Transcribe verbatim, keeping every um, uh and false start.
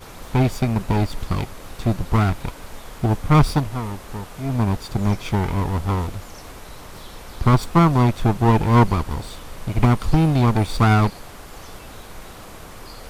facing the base plate to the bracket. We'll press and hold for a few minutes to make sure it will hold. Press firmly to avoid air bubbles. You can now clean the other side